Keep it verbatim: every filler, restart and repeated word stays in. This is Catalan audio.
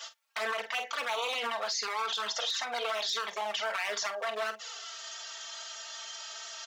El mercat treball i la innovació, els nostres familiars jardins rurals han guanyat